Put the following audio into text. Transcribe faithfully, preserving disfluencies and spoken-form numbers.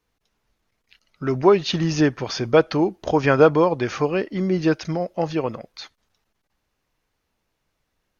Le bois utilisé pour ces bateaux provient d'abord des forêts immédiatement environnantes.